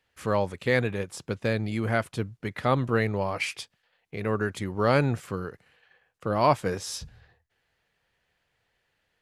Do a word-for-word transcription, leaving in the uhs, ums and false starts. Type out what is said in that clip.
for all the candidates, but then you have to become brainwashed in order to run for for office.